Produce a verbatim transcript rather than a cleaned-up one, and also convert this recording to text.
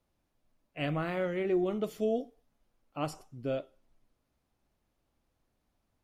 "Am I really wonderful?" asked the